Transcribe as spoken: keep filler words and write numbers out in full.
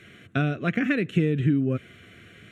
Uh, like I had a kid who was